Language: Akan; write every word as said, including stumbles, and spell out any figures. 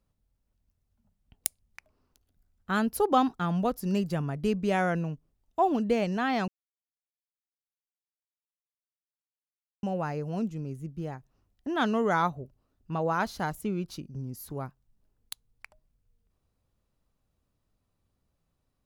Antobam ambɔto n'agya ma da biara no, ohu dɛ n'ayanko wɔayɛ wɔn dwumadzi bi a, na no werɛ aho ma wɔahyɛ ase rekyi nyisoa.